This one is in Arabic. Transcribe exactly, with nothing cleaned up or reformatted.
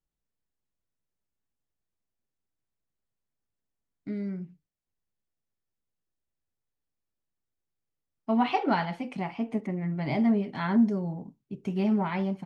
امم. هو حلو على فكرة حتة ان البني ادم يبقى عنده اتجاه معين في